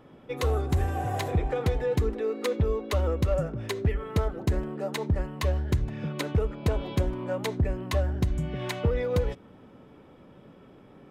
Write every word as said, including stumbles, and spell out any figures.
Kavide kudu kudu baba, bima muganga muganga, madokta muganga muganga.